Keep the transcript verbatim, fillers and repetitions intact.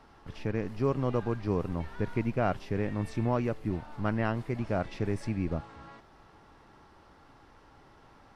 carcere giorno dopo giorno, perché di carcere non si muoia più, ma neanche di carcere si viva.